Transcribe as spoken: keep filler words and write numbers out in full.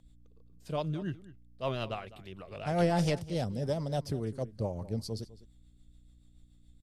fra null, da mener jeg det er ikke livlaget. Nei, og jeg er helt enig i det, men jeg tror ikke at dagens... Altså,